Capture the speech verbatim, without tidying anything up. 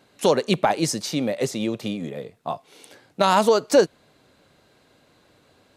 做了一百一十七枚 S U T 鱼雷啊。那他说这。